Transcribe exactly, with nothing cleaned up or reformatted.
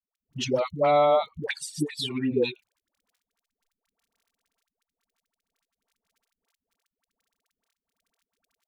il va pas persister sur l'idée.